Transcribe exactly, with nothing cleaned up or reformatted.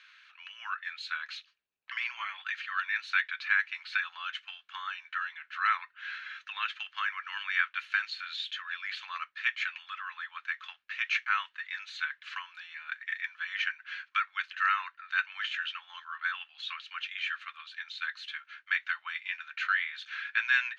more insects. Meanwhile, if you're an insect attacking, say, a lodgepole pine during a drought, the lodgepole pine would normally have defenses to release a lot of pitch and literally what they call pitch out the insect from the uh, invasion. But with drought, that moisture is no longer available, so it's much easier for those insects to make their way into the trees. And then